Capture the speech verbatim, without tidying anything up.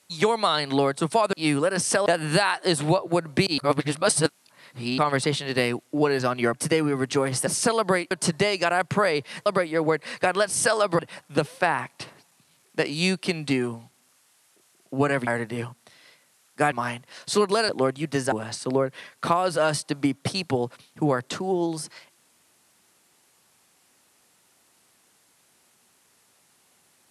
your mind, Lord. So, Father, you let us celebrate that that is what would be, because most of the conversation today, what is on your, today we rejoice, that celebrate today, God, I pray, celebrate your word. God, let's celebrate the fact that you can do whatever you are to do. God, mind. So, Lord, let it, Lord, you desire us. So, Lord, cause us to be people who are tools